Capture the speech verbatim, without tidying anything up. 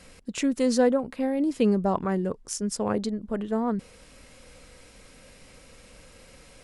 The truth is, I don't care anything about my looks, and so I didn't put it on.